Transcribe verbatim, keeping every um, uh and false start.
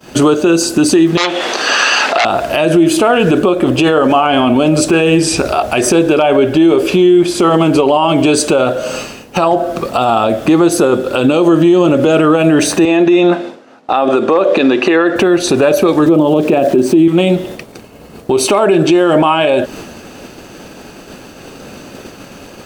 with us this evening. Uh, as we've started the book of Jeremiah on Wednesdays, uh, I said that I would do a few sermons along just to help uh, give us a, an overview and a better understanding of the book and the characters. So that's what we're going to look at this evening. We'll start in Jeremiah